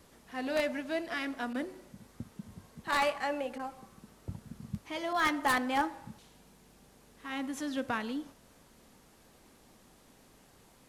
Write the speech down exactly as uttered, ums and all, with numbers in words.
Hello everyone, I am Aman. Hi, I'm Megha. Hello, I'm Tanya. Hi, this is Rupali.